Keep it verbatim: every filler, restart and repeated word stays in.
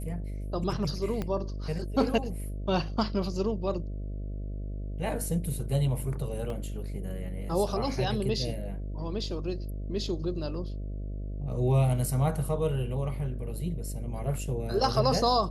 يعني طب ما احنا في ظروف برضه. كانت ظروف. ما احنا في ظروف برضه. لا بس انتوا صدقني المفروض تغيروا انشيلوتي ده، يعني هو صراحة خلاص يا حاجة عم مشي، كده. هو مشي اوريدي، مشي وجبنا الونسو. هو انا سمعت خبر اللي هو راح البرازيل، بس انا ما اعرفش هو لا هو ده خلاص بجد. اه